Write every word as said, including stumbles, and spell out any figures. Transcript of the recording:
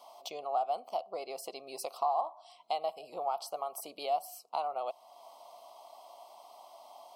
June eleventh at Radio City Music Hall, and I think you can watch them on C B S. I don't know what